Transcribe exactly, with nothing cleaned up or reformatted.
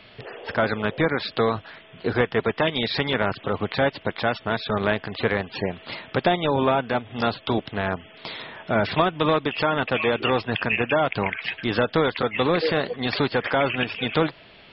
Скажам наперад, што гэтае пытанне яшчэ не раз прагучаць падчас нашай онлайн-канферэнцыі. Пытанне ўлада наступнае. Шмат было абяцана тады ад розных кандыдатаў, і за тое, што адбылося, несуць адказнасць не толькі